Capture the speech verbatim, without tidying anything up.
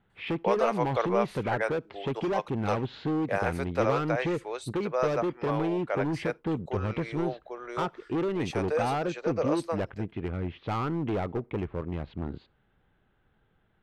شکیلا محسنی صداقت شکیلا کے ناو سۭتۍ زاننہٕ یِوان چھِ گٔے پٲدٕ ترٛیٚمٲیی کُنوُہ شیٚتھ تہٕ دُہٲٹھس منٛز اکھ ایرانی گلوکار تہٕ گیٖت لیکھنٕچ رِہٲیش سان ڈیاگو کیلیفورنیاہس منٛز